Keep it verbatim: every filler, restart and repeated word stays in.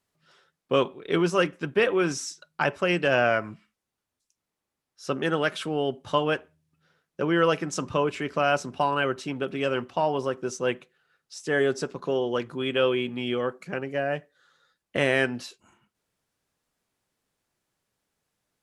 But it was like the bit was I played um, some intellectual poet that we were like in some poetry class, and Paul and I were teamed up together, and Paul was like this like stereotypical like Guido-y New York kind of guy. And